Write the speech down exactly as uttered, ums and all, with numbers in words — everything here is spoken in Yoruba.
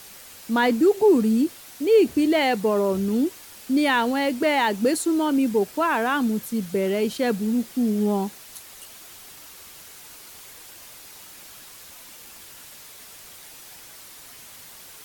Maiduguri ní ìpínlẹ̀ Borno ni àwọn ẹgbẹ́ agbésùnmọ̀mí Boko Haram ti bẹ̀rẹ̀ iṣẹ́ burúkú wọn.